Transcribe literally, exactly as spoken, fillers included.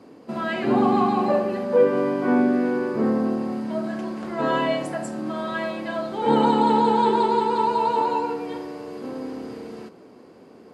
My own, a little prize that's mine alone.